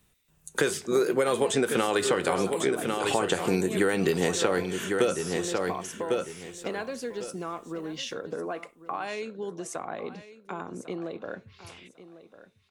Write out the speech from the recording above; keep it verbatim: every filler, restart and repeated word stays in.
Because when I was watching the finale, sorry, I was watching the finale, hijacking the, your ending here, sorry, your ending here, sorry, but and others are just not really sure. They're like, I will decide um, in labor.